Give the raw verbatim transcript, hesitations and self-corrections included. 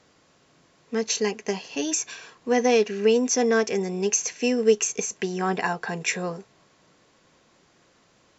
Much like the haze, whether it rains or not in the next few weeks is beyond our control.